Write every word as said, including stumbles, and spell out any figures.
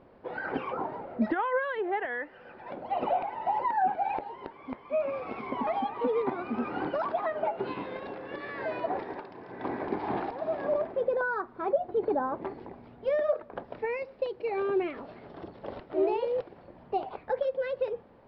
Don't really hit her. Take it off. How do you take it off? You first take your arm out. And then there. Okay, it's my turn.